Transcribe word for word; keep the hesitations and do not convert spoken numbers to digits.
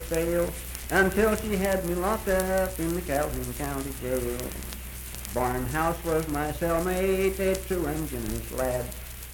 sail until she had me locked up in the Calhoun County Jail. Barnhouse was my cellmate, a true engine and slab.